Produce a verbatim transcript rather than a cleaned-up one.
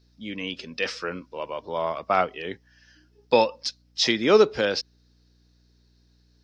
unique and different, blah, blah, blah, about you. But to the other person,